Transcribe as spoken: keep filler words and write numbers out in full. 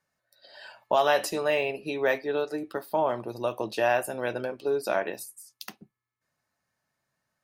While at Tulane, he regularly performed with local jazz and rhythm and blues artists.